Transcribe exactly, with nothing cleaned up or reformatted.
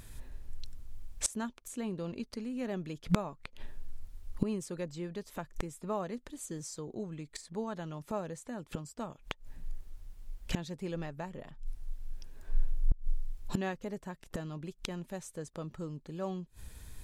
Snabbt slängde hon ytterligare en blick bak och insåg att ljudet faktiskt varit precis så olycksbådande och föreställt från start. Kanske till och med värre. Hon ökade takten och blicken fästes på en punkt långt